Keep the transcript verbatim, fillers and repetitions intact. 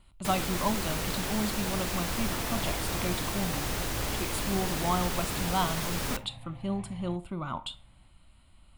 As I grew older, it had always been one of my favourite projects to go to Cornwall, to explore the wild western land on foot from hill to hill throughout.